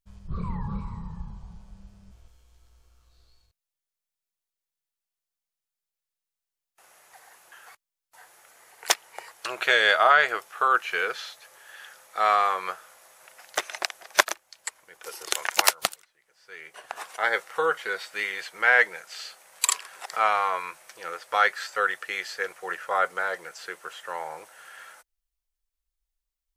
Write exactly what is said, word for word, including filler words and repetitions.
Okay, I have purchased, um, let me put this on fire so you can see. I have purchased these magnets. Um, you know, this bike's thirty piece N forty-five magnet, super strong.